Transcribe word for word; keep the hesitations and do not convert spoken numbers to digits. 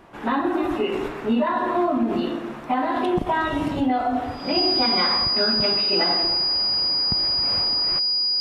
まもなくにばんホームに多摩センター行きの電車が到着します。